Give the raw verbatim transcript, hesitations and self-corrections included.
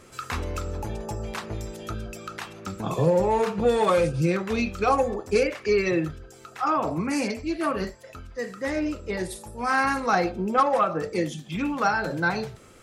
Oh boy, here we go. It is, oh man, you know that the day is flying like no other. It's July the ninth,